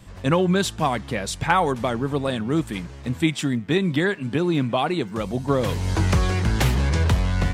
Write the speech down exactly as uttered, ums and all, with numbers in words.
an Ole Miss podcast powered by Riverland Roofing and featuring Ben Garrett and Billy Embody of Rebel Grove.